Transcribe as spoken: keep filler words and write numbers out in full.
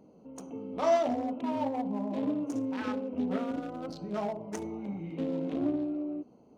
Oh, Lord, have mercy on me.